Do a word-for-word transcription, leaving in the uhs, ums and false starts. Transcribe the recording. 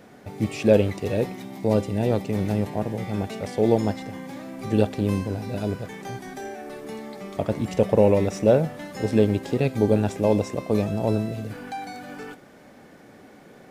yutishlaring kerak. Platina yoki undan yuqori bo'lgan matchda, solo matchda juda qiyin bo'ladi albatta. Faqat ikkita qurol olasizlar, o'zlaringizga kerak bo'lgan narsalar olasizlar, qolganini olinmaydi.